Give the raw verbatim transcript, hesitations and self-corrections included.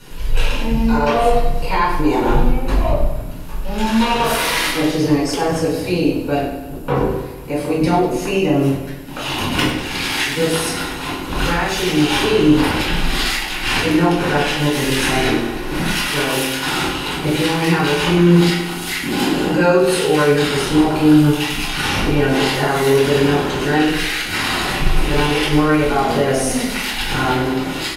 of calf manna, which is an expensive feed, but if we don't feed them this rationing feed, the milk production will be the same. So if you only have a few goats or you're just milking, you know, just have a little bit of milk to drink, you don't have to worry about this. Um,